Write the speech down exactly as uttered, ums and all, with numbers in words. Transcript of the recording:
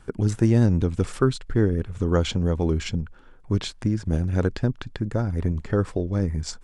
It was the end of the first period of the Russian Revolution, which these men had attempted to guide in careful ways.